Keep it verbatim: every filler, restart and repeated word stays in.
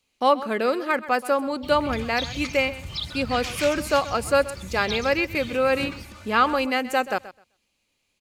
हो घडोवन हाडपाचो मुद्दो म्हणल्यार कितें की हो चडसो असोच जानेवारी फेब्रुवारी ह्या म्हयन्यांत जाता.